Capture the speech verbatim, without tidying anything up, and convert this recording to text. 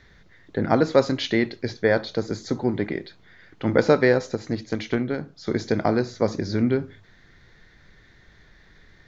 Denn alles, was entsteht, ist wert, dass es zugrunde geht. Drum besser wär's, dass nichts entstünde, so ist denn alles, was ihr Sünde,